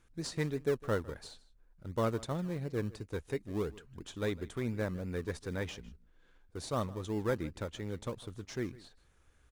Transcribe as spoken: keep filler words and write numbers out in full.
This hindered their progress, and by the time they had entered the thick wood which lay between them and their destination, the sun was already touching the tops of the trees.